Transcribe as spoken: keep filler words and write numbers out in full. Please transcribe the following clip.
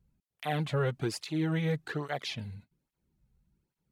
Anteroposterior correction.